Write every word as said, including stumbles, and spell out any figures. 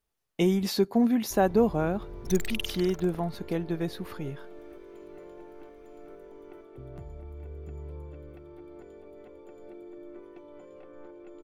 Et il se convulsa d'horreur, de pitié devant ce qu'elle devait souffrir.